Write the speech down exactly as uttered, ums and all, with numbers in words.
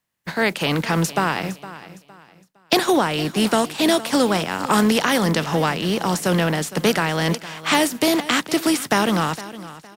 A hurricane comes by. In Hawaii, the volcano Kilauea on the island of Hawaii, also known as the Big Island, has been actively spouting off